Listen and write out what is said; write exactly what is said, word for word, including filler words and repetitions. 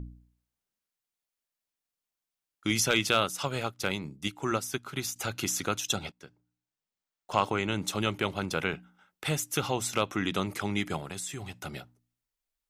의사이자 사회학자인 니콜라스 크리스타키스가 주장했듯 과거에는 전염병 환자를 패스트하우스라 불리던 격리병원에 수용했다면